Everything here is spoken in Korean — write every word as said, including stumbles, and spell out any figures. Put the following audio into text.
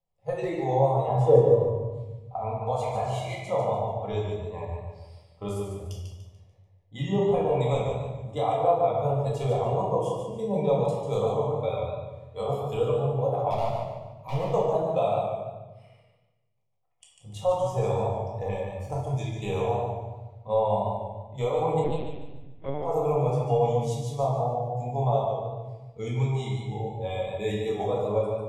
해드리고 하셔야 돼요. 아, 뭐 잠깐 쉬겠죠. 어려도 그냥 그렇습니다. 일육팔공님은 이게 아까 남편 대체 왜 아무것도 없이 튀긴 냉장고 자꾸 열어볼까요? 열어서 들여다보는 거 나오나? 아무것도 없다니까. 좀 채워주세요. 네, 부탁 좀 드릴게요. 어, 여러분이 배고파서 그런 거지 뭐 심심하고 궁금하고 의문이 있고 네, 내 입에 뭐가 들어갈지